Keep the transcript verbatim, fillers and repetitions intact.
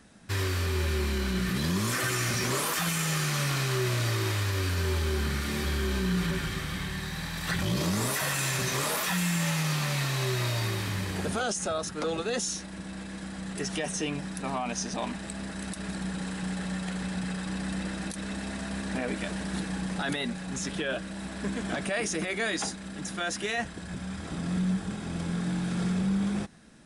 The first task with all of this is getting the harnesses on. There we go. I'm in and secure. Okay, so here goes. Into first gear.